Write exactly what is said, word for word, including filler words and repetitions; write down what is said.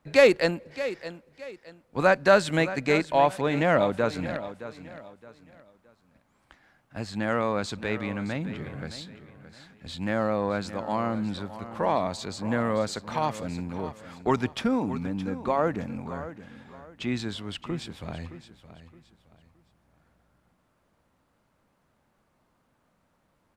gate and gate and gate and well, that does make well, that the gate awfully narrow, awfully doesn't narrow, it? Doesn't it? As narrow as a baby in a manger, as, as narrow as the arms of the cross, as narrow as a coffin, or, or the tomb in the garden where Jesus was crucified.